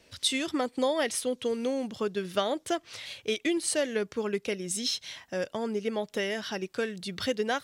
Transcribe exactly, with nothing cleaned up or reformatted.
Arthur, maintenant, elles sont au nombre de vingt et une seule pour le Calaisis euh, en élémentaire à l'école du Bray de Nard.